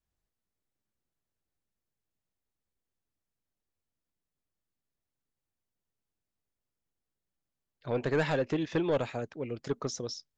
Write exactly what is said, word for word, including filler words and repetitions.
هو انت كده حرقت لي الفيلم ولا حرقت ولا قلت لي القصه بس؟